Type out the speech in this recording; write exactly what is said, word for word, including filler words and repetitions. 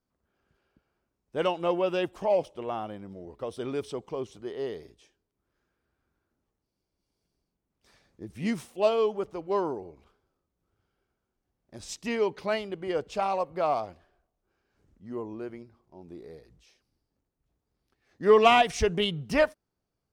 They don't know whether they've crossed the line anymore because they live so close to the edge. If you flow with the world and still claim to be a child of God, you're living on the edge. Your life should be different